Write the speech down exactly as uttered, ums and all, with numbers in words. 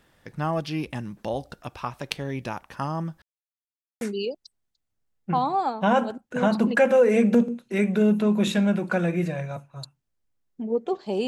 Technology and bulk apothecary dot com. लिए हाँ हाँ मतलब हाँ, तुक्का तो एक दो एक दो तो क्वेश्चन में तुक्का लग ही जाएगा आपका। वो तो है ही।